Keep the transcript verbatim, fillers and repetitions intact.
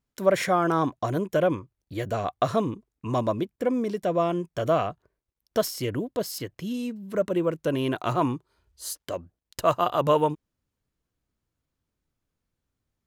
सप्त वर्षाणाम् अनन्तरं यदा अहं मम मित्रं मिलितवान् तदा तस्य रूपस्य तीव्रपरिवर्तनेन अहं स्तब्धः अभवम्।